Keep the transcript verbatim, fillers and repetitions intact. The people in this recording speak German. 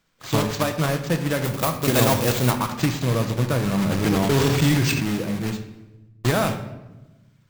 zur zweiten Halbzeit wieder gebracht und genau. dann auch erst in der achtzigsten oder so runtergenommen. Also genau. so viel gespielt eigentlich. Ja.